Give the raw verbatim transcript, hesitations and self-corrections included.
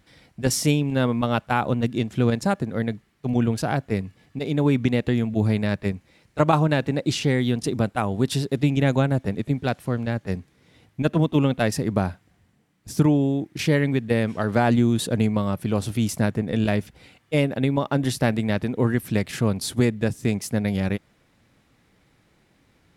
the same na mga tao nag-influence sa atin or nagtumulong sa atin na in a way binetter yung buhay natin. Trabaho natin na i-share yun sa ibang tao, which is ito yung ginagawa natin, ito yung platform natin na tumutulong tayo sa iba through sharing with them our values, ano yung mga philosophies natin in life, and ano yung mga understanding natin or reflections with the things na nangyari.